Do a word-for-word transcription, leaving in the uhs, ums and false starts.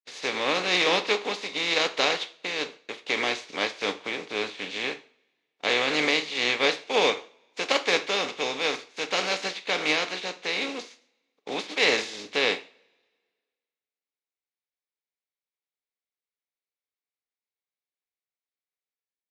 semana e ontem eu consegui ir à tarde, porque eu fiquei mais, mais tranquilo durante o dia. Aí eu animei de ir, mas pô, você tá tentando pelo menos? Você tá nessa de caminhada já tem uns, uns meses, não tem?